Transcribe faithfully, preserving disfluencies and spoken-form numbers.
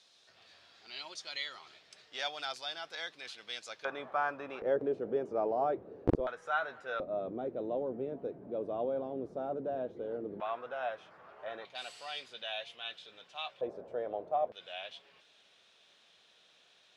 And I know it's got air on it. Yeah, when I was laying out the air conditioner vents, I couldn't even find any air conditioner vents that I liked. So I decided to uh, make a lower vent that goes all the way along the side of the dash there into the bottom of the dash. And it kind of frames the dash, matching the top piece of trim on top of the dash.